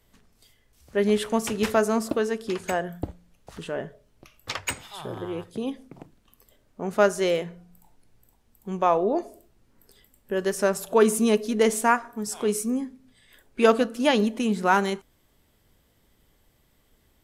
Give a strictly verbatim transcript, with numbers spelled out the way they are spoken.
Pra gente conseguir fazer umas coisas aqui, cara. Joia. Deixa eu abrir aqui. Vamos fazer um baú. Pra eu deixar as coisinhas aqui, deixar umas coisinhas. Pior que eu tinha itens lá, né?